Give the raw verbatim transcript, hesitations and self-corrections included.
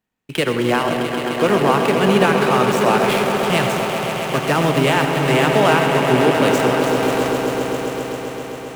To get a reality, go to rocketmoney.com slash cancel or download the app in the Apple app or Google Play stores.